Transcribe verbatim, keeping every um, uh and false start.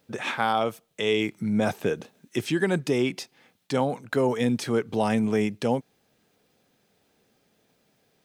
have a method. If you're going to date, don't go into it blindly. Don't